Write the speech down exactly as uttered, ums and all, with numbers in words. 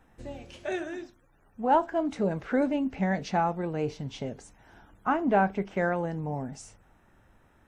Welcome to Improving Parent-Child Relationships. I'm Doctor Carolyn Morse.